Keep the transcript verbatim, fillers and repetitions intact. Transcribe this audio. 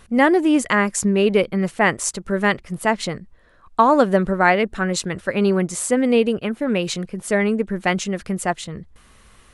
None of these acts made it an offense to prevent conception. All of them provided punishment for anyone disseminating information concerning the prevention of conception.